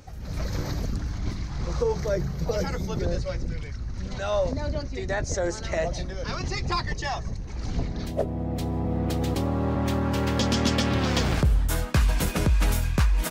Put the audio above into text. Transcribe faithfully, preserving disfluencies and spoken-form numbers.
Oh my god. I'll try to flip it this way it's moving. No. No, don't do Dude, it. that's so sketchy. I'm a TikToker, Chels.